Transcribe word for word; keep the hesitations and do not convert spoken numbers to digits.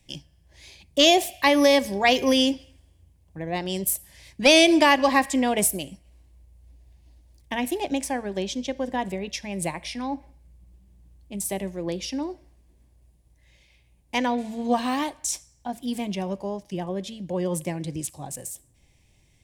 If I live rightly, whatever that means, then God will have to notice me. And I think it makes our relationship with God very transactional instead of relational. And a lot of evangelical theology boils down to these clauses.